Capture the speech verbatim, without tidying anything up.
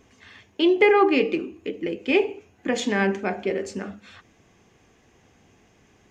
Interrogative એટલે કે પ્રશ્નાર્થ વાક્ય રચના.